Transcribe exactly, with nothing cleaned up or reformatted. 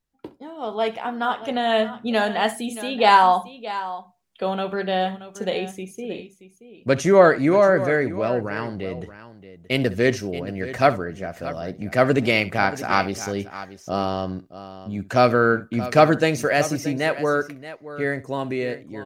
Oh, like I'm not gonna, you know, an S E C gal going over to to the A C C. But you are you are a very well-rounded individual in your coverage. I feel like you cover the Gamecocks, obviously. Um, you cover you've covered things for S E C Network here in Columbia. You're